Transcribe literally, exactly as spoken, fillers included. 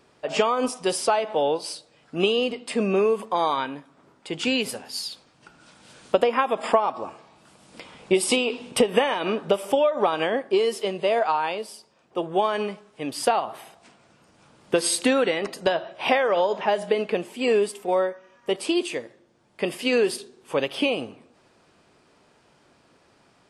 John's disciples need to move on to Jesus. But they have a problem. You see, to them, the forerunner is, in their eyes, the one himself. The student, the herald, has been confused for the teacher, confused for the king.